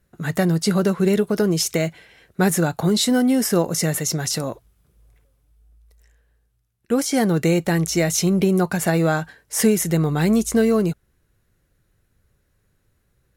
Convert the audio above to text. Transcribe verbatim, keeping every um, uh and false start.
また後ほど触れることにして、まずは今週のニュースをお知らせしましょう。ロシアの泥炭地や森林の火災はスイスでも毎日のように